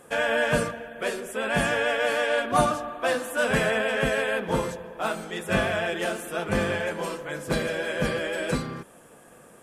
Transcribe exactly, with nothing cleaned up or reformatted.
Venceremos, venceremos, a miseria sabremos vencer.